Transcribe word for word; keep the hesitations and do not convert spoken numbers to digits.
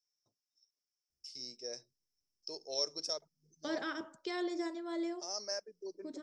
ठीक है, तो और कुछ आप? और आप क्या ले जाने वाले हो? हाँ मैं भी दो दिन कुछ